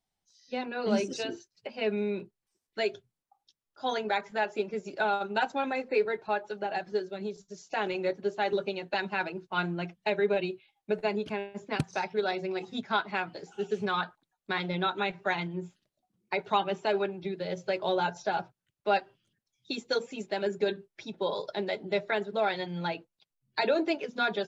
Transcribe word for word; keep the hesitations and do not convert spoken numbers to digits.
Yeah, no, like just him, like calling back to that scene, because um, that's one of my favorite parts of that episode, is when he's just standing there to the side looking at them having fun, like everybody, but then he kind of snaps back, realizing like he can't have this. This is not mine. They're not my friends. I promised I wouldn't do this, like all that stuff. But he still sees them as good people and that they're friends with Lauren. And like, I don't think it's not just